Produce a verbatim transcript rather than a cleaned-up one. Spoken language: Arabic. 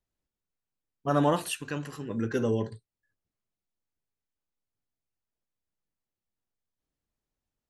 ما انا ما رحتش مكان فخم قبل كده برضه.